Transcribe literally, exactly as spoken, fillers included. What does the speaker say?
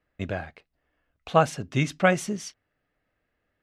me back. Plus, at these prices,